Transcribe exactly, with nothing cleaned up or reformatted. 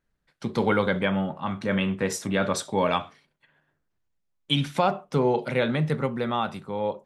tutto quello che abbiamo ampiamente studiato a scuola. Il fatto realmente problematico